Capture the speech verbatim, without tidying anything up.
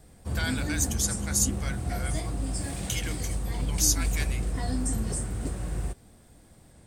Tal reste sa principale œuvre, qu'il occupe pendant cinq années.